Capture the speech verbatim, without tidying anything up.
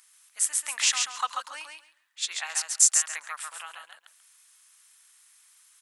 Is this thing shown publicly? She asked, stamping her foot on it.